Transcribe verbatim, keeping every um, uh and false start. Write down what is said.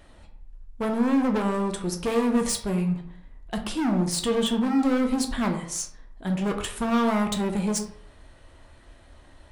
When all the world was gay with spring, a king stood at a window of his palace and looked far out over his